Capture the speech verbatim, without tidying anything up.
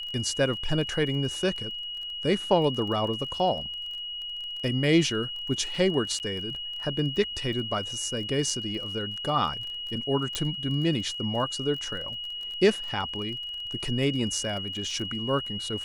Instead of penetrating the thicket, they followed the route of the call, a measure which Hayward stated had been dictated by the sagacity of their guide in order to diminish the marks of their trail, if, happily, the Canadian savages should be lurking so